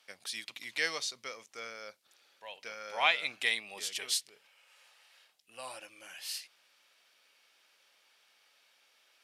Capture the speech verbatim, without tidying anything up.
Because you you gave us a bit of the bro. The, the Brighton game was yeah, just Lord of mercy.